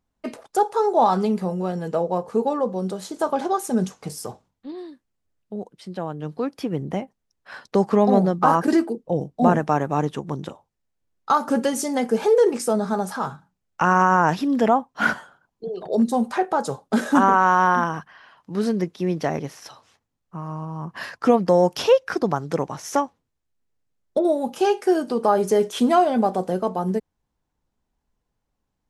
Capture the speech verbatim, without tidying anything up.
복잡한 거 아닌 경우에는 너가 그걸로 먼저 시작을 해봤으면 좋겠어. 어, 진짜 완전 꿀팁인데? 너 어, 그러면은 아, 막, 그리고, 어, 말해, 어. 말해, 말해줘, 먼저. 아, 그 대신에 그 핸드 믹서는 하나 사. 아, 힘들어? 응, 엄청 탈 빠져. 아, 무슨 느낌인지 알겠어. 아, 그럼 너 케이크도 만들어 봤어? 어, 케이크도 나 이제 기념일마다 내가 만든